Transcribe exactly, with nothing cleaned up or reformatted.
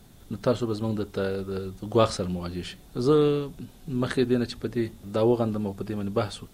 نو تاسو به زموږ د ګواښ سره مواجه شئ. زه مخکې دې نه چې په دې دعوه غندم او په دې باندې بحث